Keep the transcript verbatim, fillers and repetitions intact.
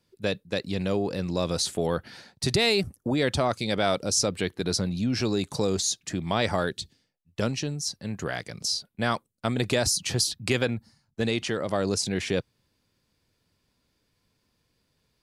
that that you know and love us for. Today, we are talking about a subject that is unusually close to my heart, Dungeons and Dragons. Now, I'm going to guess, just given the nature of our listenership,